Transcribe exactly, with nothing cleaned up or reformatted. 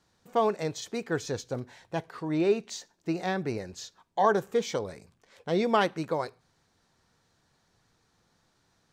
phone and speaker system that creates the ambience artificially. Now you might be going,